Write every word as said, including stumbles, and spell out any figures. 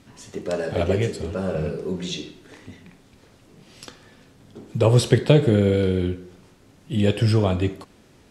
C'était pas la baguette, baguette c'était pas euh, obligé. Dans vos spectacles, euh, il y a toujours un décor.